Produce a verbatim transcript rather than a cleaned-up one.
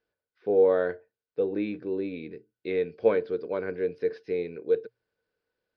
for the league lead in points with one hundred sixteen with